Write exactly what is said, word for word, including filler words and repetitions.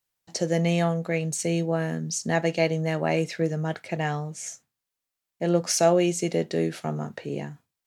to the neon green sea worms navigating their way through the mud canals. It looks so easy to do from up here.